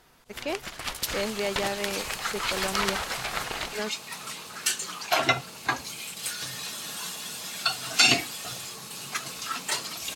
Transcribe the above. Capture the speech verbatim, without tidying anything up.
¿De qué? Es de allá de, de Colombia. No.